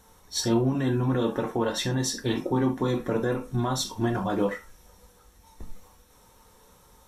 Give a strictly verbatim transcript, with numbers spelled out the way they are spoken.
Según el número de perforaciones, el cuero puede perder más o menos valor.